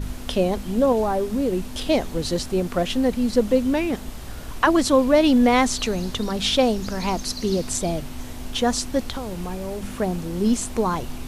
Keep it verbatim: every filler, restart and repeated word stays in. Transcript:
Can't, no, I really can't resist the impression that he's a big man. I was already mastering, to my shame perhaps be it said, just the tone my old friend least liked.